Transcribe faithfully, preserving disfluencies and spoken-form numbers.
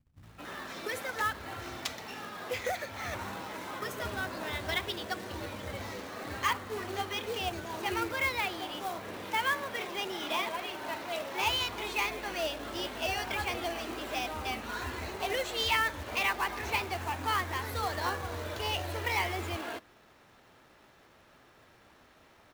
Questo vlog Questo vlog non è ancora finito qui. Appunto, perché siamo ancora da Iris. Stavamo per venire. Lei è trecentoventi e io trecentoventisette. E Lucia era quattrocento e qualcosa. Solo che suo fratello è